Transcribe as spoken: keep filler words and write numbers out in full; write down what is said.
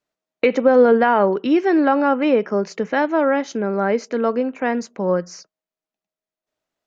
It will allow even longer vehicles to further rationalize the logging transports.